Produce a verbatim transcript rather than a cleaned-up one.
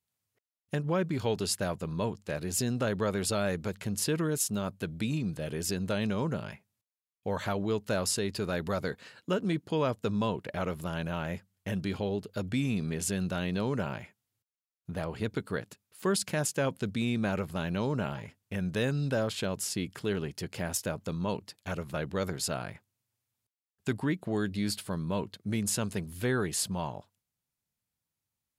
And why beholdest thou the mote that is in thy brother's eye, but considerest not the beam that is in thine own eye? Or how wilt thou say to thy brother, Let me pull out the mote out of thine eye, and behold, a beam is in thine own eye? Thou hypocrite, first cast out the beam out of thine own eye, and then thou shalt see clearly to cast out the mote out of thy brother's eye. The Greek word used for mote means something very small.